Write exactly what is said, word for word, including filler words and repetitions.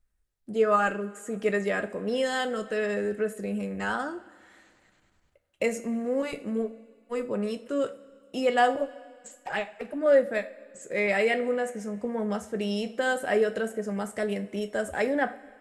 Llevar, si quieres llevar comida, no te restringen nada. Es muy, muy, muy bonito. Y el agua, hay, hay como diferentes. Eh, hay algunas que son como más fritas, hay otras que son más calientitas. Hay una